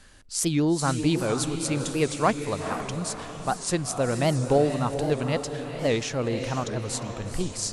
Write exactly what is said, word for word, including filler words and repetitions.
Seals and beavers would seem to be its rightful inhabitants, but since there are men bold enough to live in it, they surely cannot ever sleep in peace.